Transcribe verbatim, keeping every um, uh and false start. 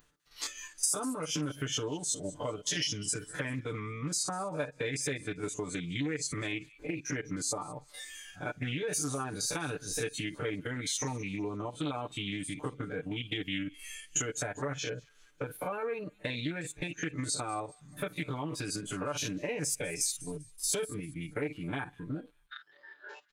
Some Russian officials or politicians have claimed the missile that they said that this was a U S-made Patriot missile. Uh, the U S, as I understand it, has said to Ukraine very strongly, you are not allowed to use equipment that we give you to attack Russia. But firing a U S Patriot missile fifty kilometers into Russian airspace would certainly be breaking that, wouldn't it?